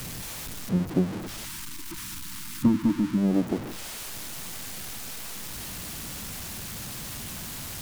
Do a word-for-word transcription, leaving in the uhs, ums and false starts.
Sí, sí, sí, señorita.